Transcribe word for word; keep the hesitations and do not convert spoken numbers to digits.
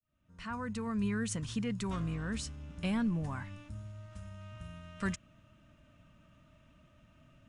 power door mirrors and heated door mirrors, and more.